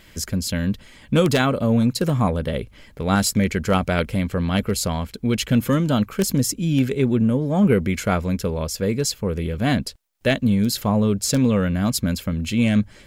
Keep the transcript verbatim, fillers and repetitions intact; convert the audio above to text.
is concerned, no doubt owing to the holiday. The last major dropout came from Microsoft, which confirmed on Christmas Eve it would no longer be traveling to Las Vegas for the event. That news followed similar announcements from G M,